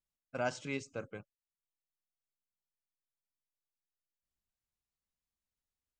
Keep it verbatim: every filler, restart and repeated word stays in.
राष्ट्रीय स्तर पे।